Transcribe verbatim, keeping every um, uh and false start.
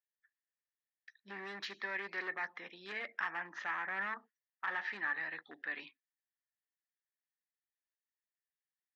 I vincitori delle batterie avanzarono alla finale recuperi.